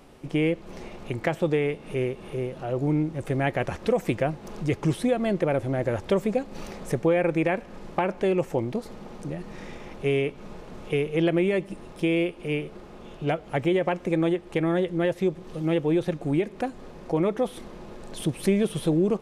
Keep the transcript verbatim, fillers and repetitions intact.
Que en caso de eh, eh, alguna enfermedad catastrófica, y exclusivamente para enfermedad catastrófica, se puede retirar parte de los fondos, ¿ya? Eh, eh, en la medida que, que eh, la, aquella parte que, no haya, que no, haya, no, haya sido, no haya podido ser cubierta con otros subsidios o seguros